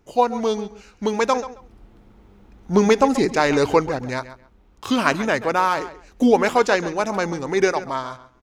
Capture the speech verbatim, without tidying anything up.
คนมึงมึงไม่ต้องมึงไม่ต้องเสียใจเลยคนแบบเนี้ยคือหาที่ไหนก็ได้กูไม่เข้าใจมึงว่าทำไมมึงไม่เดินออกมา